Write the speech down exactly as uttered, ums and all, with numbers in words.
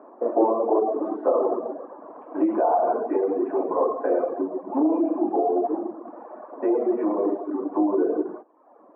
Quando construção ligada dentro de um processo muito longo, dentro de uma estrutura